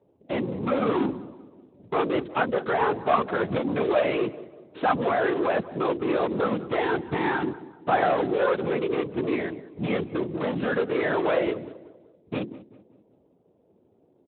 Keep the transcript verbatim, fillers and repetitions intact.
and moved from its underground bunker hidden away somewhere in West Mobile, known downtown by our award-winning engineer. He is the wizard of the airwaves. He